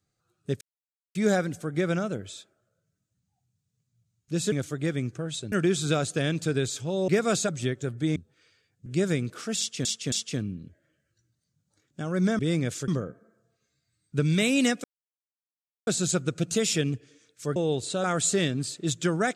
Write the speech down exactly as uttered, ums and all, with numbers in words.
if you haven't forgiven others. This is a forgiving person. It introduces us then to this whole give us subject of being giving Christian. Now remember, being a forgiver. The main emphasis of the petition for our sins is directed